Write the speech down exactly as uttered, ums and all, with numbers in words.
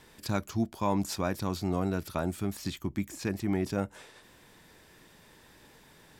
Takthubraum zweitausendneunhundertdreiundfünfzig Kubikzentimeter.